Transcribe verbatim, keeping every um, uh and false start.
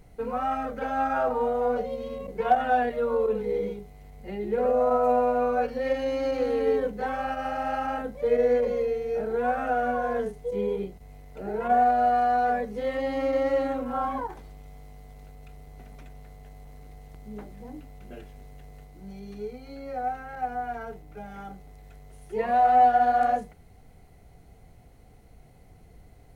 Мордовой да люли, люли да ты расти, родима. Не отдам.